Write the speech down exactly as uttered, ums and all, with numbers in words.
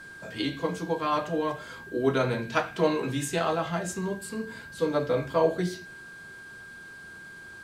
A P-Konfigurator oder einen Takton und wie sie alle heißen nutzen, sondern dann brauche ich